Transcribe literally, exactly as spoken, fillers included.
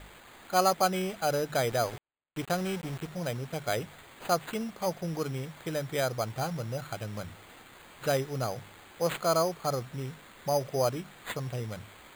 कालापानी आरो गाइडआव बिथांनि दिन्थिफुंनायनि थाखाय साबसिन फावखुंगुरनि फिल्मफेयार बान्था मोननो हादोंमोन, जाय उनाव अस्कारआव भारतनि मावख'आरि थिसनथायमोन।